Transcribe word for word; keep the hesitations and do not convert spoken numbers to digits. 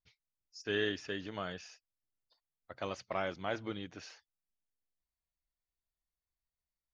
Sei, sei demais. Aquelas praias mais bonitas.